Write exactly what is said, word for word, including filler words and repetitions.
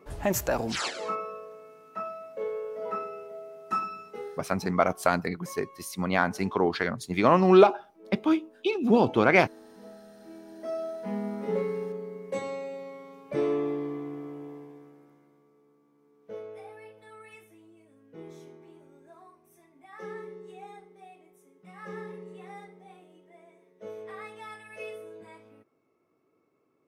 Hands down. Abbastanza imbarazzante che queste testimonianze in croce che non significano nulla. E poi il vuoto, ragazzi.